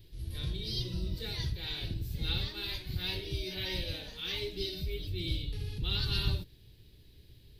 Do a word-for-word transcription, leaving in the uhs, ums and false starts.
Kami mengucapkan selamat Hari Raya Aidilfitri. Maaf